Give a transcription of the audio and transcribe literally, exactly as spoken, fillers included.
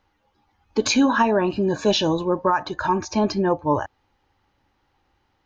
The two high-ranking officials were brought to Constantinople.